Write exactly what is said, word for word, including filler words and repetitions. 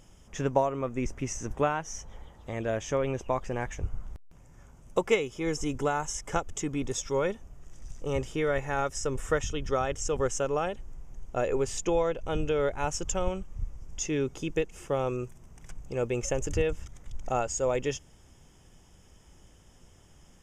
to the bottom of these pieces of glass and uh, showing this box in action. Okay, here's the glass cup to be destroyed, and here I have some freshly dried silver acetylide. Uh, it was stored under acetone to keep it from, you know, being sensitive. Uh, so I just